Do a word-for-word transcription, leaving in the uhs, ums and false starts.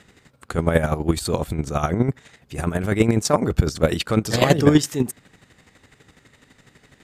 können wir ja ruhig so offen sagen, wir haben einfach gegen den Zaun gepisst, weil ich konnte es ja, durch den